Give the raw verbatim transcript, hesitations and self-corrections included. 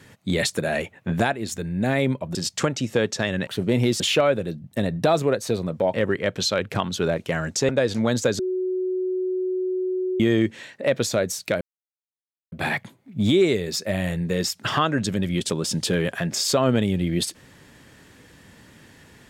yesterday. That is the name of this. twenty thirteen, and we've been here to show that it, and it does what it says on the box. Every episode comes with that guarantee. Mondays and Wednesdays, you episodes go back years, and there's hundreds of interviews to listen to, and so many interviews